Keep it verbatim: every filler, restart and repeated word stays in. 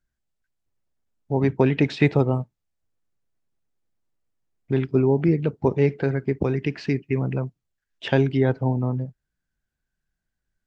वो भी पॉलिटिक्स ही तो था। बिल्कुल, वो भी एकदम पो- एक तरह की पॉलिटिक्स ही थी, मतलब छल किया था उन्होंने।